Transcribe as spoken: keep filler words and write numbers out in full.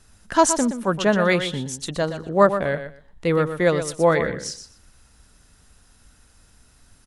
Accustomed for generations to desert warfare, they were fearless warriors.